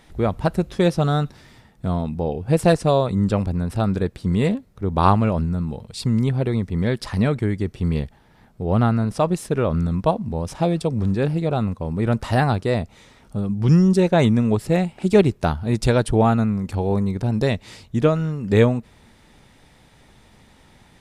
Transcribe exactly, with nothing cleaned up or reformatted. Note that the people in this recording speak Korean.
고요. 파트 투에서는 어, 뭐 회사에서 인정받는 사람들의 비밀, 그리고 마음을 얻는 뭐 심리 활용의 비밀, 자녀 교육의 비밀, 원하는 서비스를 얻는 법, 뭐 사회적 문제를 해결하는 거, 뭐 이런 다양하게 어, 문제가 있는 곳에 해결이 있다. 제가 좋아하는 격언이기도 한데 이런 내용